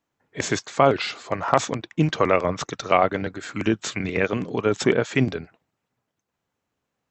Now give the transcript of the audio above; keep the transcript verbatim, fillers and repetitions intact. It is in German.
Es ist falsch, von Hass und Intoleranz getragene Gefühle zu nähren oder zu erfinden.